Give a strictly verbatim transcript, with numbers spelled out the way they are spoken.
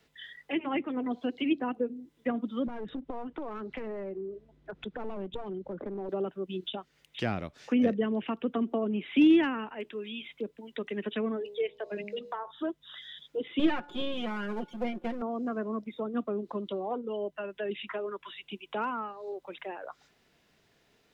e noi con la nostra attività abbiamo potuto dare supporto anche a tutta la regione, in qualche modo alla provincia. Chiaro. Quindi eh. abbiamo fatto tamponi sia ai turisti appunto che ne facevano richiesta per il Green Pass, e sia a chi a residenti e non avevano bisogno per un controllo, per verificare una positività o quel che era.